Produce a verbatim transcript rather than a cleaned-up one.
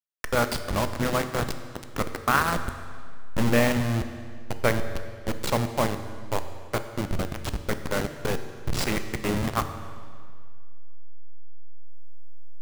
That's not feel like that's the bad. And then I think at some point for fifteen minutes figure out that save the game.